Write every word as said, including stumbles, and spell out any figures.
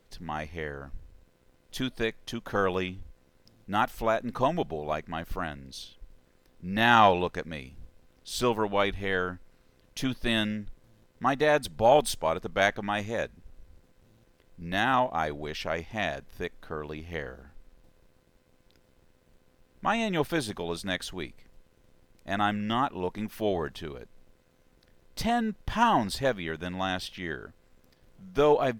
to my hair. Too thick, too curly, not flat and combable like my friends. Now look at me. Silver white hair, too thin, my dad's bald spot at the back of my head. Now I wish I had thick curly hair. My annual physical is next week, and I'm not looking forward to it. Ten pounds heavier than last year, though I've